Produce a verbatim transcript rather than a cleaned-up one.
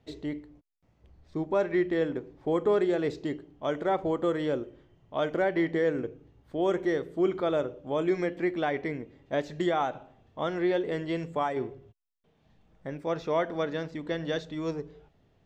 Stick, super detailed, photo realistic, ultra photo real, ultra detailed, four के, full colour, volumetric lighting, H D R, Unreal Engine five. And for short versions you can just use